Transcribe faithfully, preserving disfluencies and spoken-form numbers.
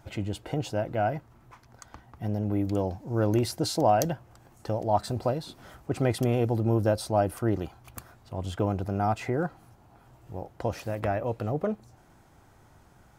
Actually, just pinch that guy, and then we will release the slide till it locks in place, which makes me able to move that slide freely. So I'll just go into the notch here. We'll push that guy open, open.